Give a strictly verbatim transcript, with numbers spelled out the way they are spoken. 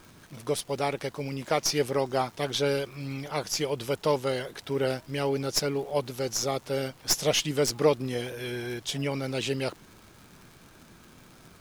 w gospodarkę, komunikację wroga, także akcje odwetowe, które miały na celu odwet za te straszliwe zbrodnie czynione na ziemiach